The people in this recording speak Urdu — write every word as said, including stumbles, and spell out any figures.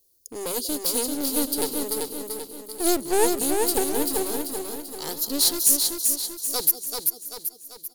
میں یہ کھیل نہیں کھیلوں گا، یہ بورڈ گیم کھیلنا تھا نا، آخری شخص اب